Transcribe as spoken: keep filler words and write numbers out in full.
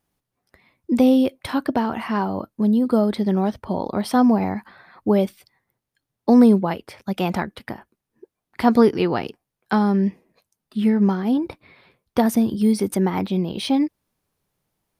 They talk about how when you go to the North Pole or somewhere with only white, like Antarctica, completely white, um, your mind doesn't use its imagination